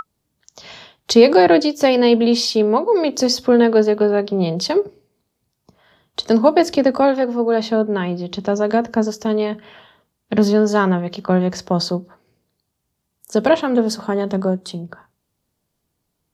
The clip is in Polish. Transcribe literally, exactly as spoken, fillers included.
Czy jego rodzice i najbliżsi mogą mieć coś wspólnego z jego zaginięciem? Czy ten chłopiec kiedykolwiek w ogóle się odnajdzie? Czy ta zagadka zostanie rozwiązana w jakikolwiek sposób? Zapraszam do wysłuchania tego odcinka.